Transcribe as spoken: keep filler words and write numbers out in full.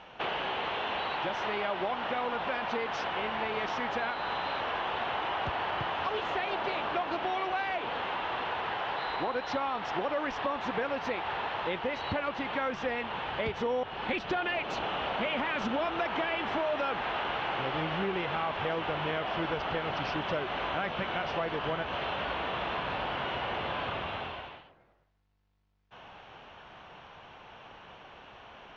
Just the uh, one goal advantage in the uh, shootout. Oh, he saved it! Knocked the ball away! What a chance, what a responsibility. If this penalty goes in, it's all... He's done it! He has won the game for them! Well, they really have held their nerve through this penalty shootout, and I think that's why they've won it.